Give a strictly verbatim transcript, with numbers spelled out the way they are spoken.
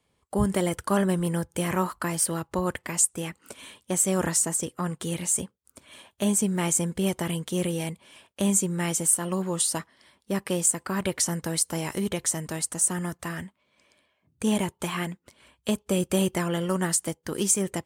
Kuuntelet kolme minuuttia rohkaisua podcastia ja seurassasi on Kirsi. Ensimmäisen Pietarin kirjeen ensimmäisessä luvussa jakeissa kahdeksantoista ja yhdeksäntoista sanotaan: Tiedättehän, ettei teitä ole lunastettu isiltä